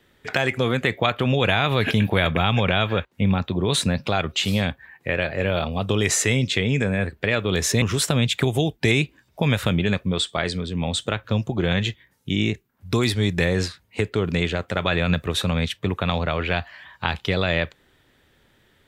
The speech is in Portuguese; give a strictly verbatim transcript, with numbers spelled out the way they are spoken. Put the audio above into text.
Detalhe que em noventa e quatro eu morava aqui em Cuiabá, morava em Mato Grosso, né? Claro, tinha, era, era um adolescente ainda, né? Pré-adolescente. Justamente que eu voltei com a minha família, né? Com meus pais e meus irmãos para Campo Grande. E em dois mil e dez retornei já trabalhando, né, profissionalmente pelo Canal Rural já àquela época.